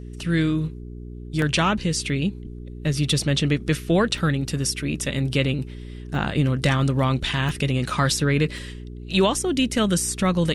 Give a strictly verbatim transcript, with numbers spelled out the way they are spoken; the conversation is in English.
through your job history, as you just mentioned, before turning to the streets and getting, uh, you know, down the wrong path, getting incarcerated. You also detail the struggle that